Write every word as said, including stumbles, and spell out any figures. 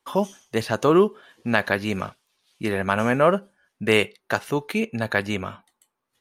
hijo de Satoru Nakajima y el hermano menor de Kazuki Nakajima.